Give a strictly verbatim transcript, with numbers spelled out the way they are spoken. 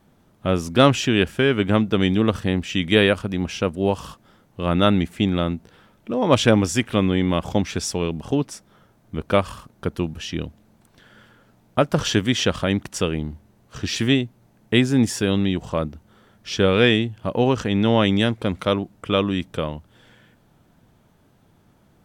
אז גם שיר יפה וגם דמיינו לכם שהגיע יחד עם משב רוח רענן מפינלנד, לא ממש היה מזיק לנו עם החום ששורר בחוץ, וכך כתוב בשיר. אל תחשבי שהחיים קצרים, חשבי איזה ניסיון מיוחד, שהרי האורך אינו העניין כאן כלל, כלל הוא עיקר.